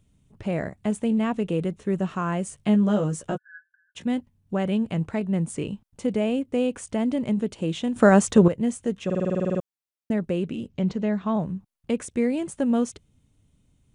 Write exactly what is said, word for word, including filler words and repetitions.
pair as they navigated through the highs and lows of engagement, wedding, and pregnancy. Today, they extend an invitation for us to witness the joy of their baby into their home. Experience the most